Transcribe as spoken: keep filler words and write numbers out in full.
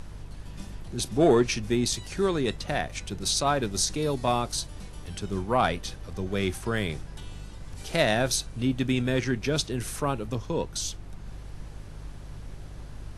This board should be securely attached to the side of the scale box and to the right of the weigh frame. Calves need to be measured just in front of the hooks.